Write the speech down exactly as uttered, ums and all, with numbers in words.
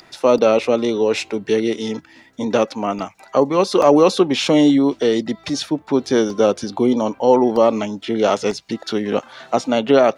his father actually rushed to bury him in that manner. I will be also I will also be showing you uh, the peaceful protest that is going on all over Nigeria as I speak to you. As Nigeria